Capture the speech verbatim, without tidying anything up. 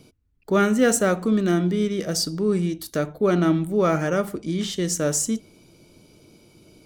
Kuanzia saa kumi na mbili asubuhi tutakuwa na mvua halafu iishe saa sita.